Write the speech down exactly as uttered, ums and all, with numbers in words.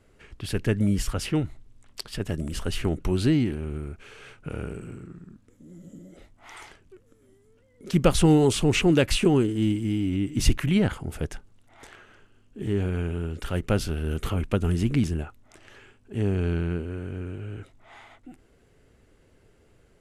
de cette administration, cette administration posée, euh, euh, qui par son, son champ d'action est, est, est séculière, en fait. Et ne euh, travaille pas, euh, travaille pas dans les églises, là. Et, euh,